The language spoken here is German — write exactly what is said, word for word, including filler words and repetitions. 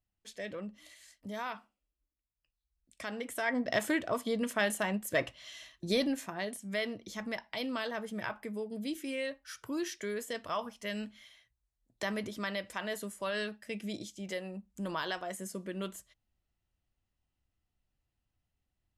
stellt und ja, kann nichts sagen, erfüllt auf jeden Fall seinen Zweck. Jedenfalls, wenn, ich habe mir einmal, habe ich mir abgewogen, wie viel Sprühstöße brauche ich denn, damit ich meine Pfanne so voll kriege, wie ich die denn normalerweise so benutze.